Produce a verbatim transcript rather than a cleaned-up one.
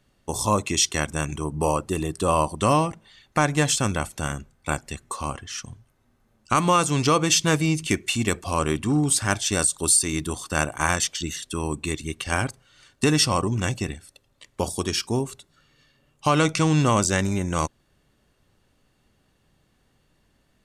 و خاکش کردند و با دل داغدار برگشتن رفتن رد کارشون. اما از اونجا بشنوید که پیر پاردوس هرچی از قصه دختر اشک ریخت و گریه کرد دلش آروم نگرفت. با خودش گفت حالا که اون نازنین نا